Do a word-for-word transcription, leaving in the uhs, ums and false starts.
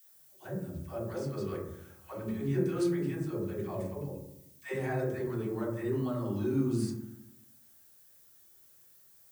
What in the fuck? The rest of us were like, when the, you have those three kids who have played college football, they had a thing where they weren't, they didn't want to lose